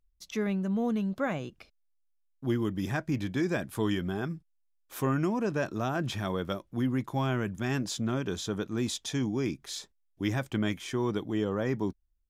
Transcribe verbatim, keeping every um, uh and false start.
during the morning break. We would be happy to do that for you, ma'am. For an order that large, however, we require advance notice of at least two weeks. We have to make sure that we are able